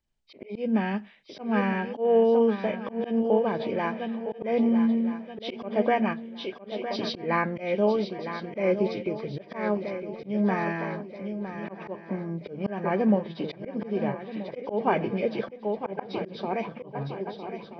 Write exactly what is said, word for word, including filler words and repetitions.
Chị Duyên mà, xong mà cô dạy công nhân cô bảo chị là lên chị có thói quen là chị chị chỉ làm đề thôi, chỉ làm đề thì chị điều chỉnh rất cao, nhưng mà nhưng mà học thuộc ừ, kiểu như là nói ra một thì chị chẳng biết một cái gì cả. Thế cố hỏi định nghĩa chị không cố hỏi bắt chị xóa này, bắt chị xóa này.